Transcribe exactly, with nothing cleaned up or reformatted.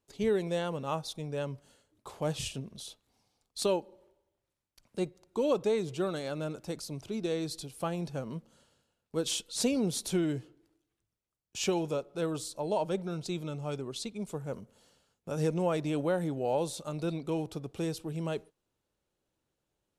hearing them and asking them questions. So they go a day's journey, and then it takes them three days to find him, which seems to show that there was a lot of ignorance even in how they were seeking for him, that they had no idea where he was and didn't go to the place where he might